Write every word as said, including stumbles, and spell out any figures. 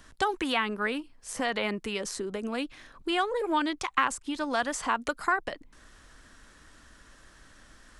"Don't be angry," said Anthea soothingly. "We only wanted to ask you to let us have the carpet."